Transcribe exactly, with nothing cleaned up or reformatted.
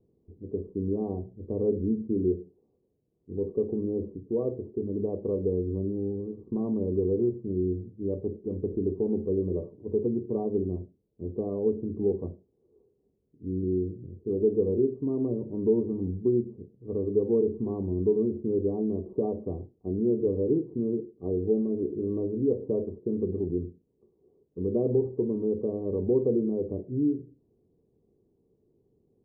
это семья, это родители. Вот как у меня ситуация, что иногда, правда, я звоню с мамой, я говорю с ней, я по, по телефону по e-mail. Вот это неправильно, это очень плохо. И человек говорит с мамой, он должен быть в разговоре с мамой, он должен с ней реально общаться, а не говорить с ней, а его могли общаться с кем-то другим. Чтобы, дай Бог, чтобы мы это работали на это и